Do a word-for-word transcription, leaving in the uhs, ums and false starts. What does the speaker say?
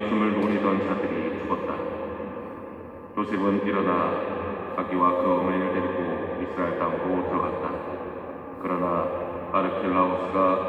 숨을 노리던 자들이 죽었다. 요셉은 일어나 자기와 그 어머니를 데리고 이스라엘 땅으로 들어갔다. 그러나 아르켈라우스가